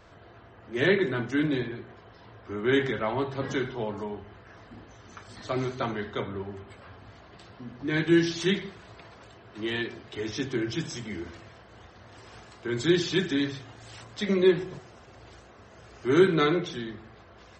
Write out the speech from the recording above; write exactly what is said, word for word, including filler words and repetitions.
얘기 남준이 그외게 라원 탑재 토로 산업담에 겁로 내들식 예 개시 될지 지기 전체 시대 찍네 그 난지